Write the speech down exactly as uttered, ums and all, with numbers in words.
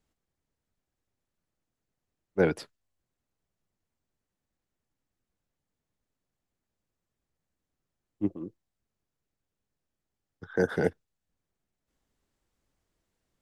Evet. Hı hı.